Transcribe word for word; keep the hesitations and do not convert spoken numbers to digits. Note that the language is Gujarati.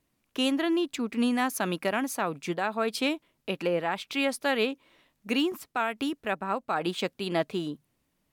કેન્દ્રની ચૂંટણીના સમીકરણ સાવ જુદા હોય છે, એટલે રાષ્ટ્રીય સ્તરે ગ્રીન્સ પાર્ટી પ્રભાવ પાડી શકતી નથી.